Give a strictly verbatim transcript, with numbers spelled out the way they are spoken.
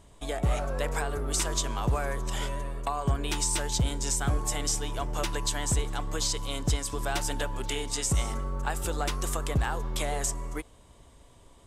Yeah, they probably researching my worth. All on these search engines, simultaneously on public transit. I'm pushing engines with vowels and double digits, and I feel like the fucking outcast.